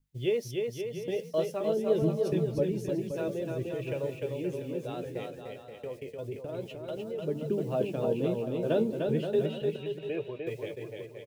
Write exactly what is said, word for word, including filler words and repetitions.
ये ये इसमें असामान्य रूप से बड़ी संख्या में विशेषणों के लिए जिम्मेदार है, क्योंकि अधिकांश अन्य बंटू भाषाओं में रंग मिश्रित में होते हैं।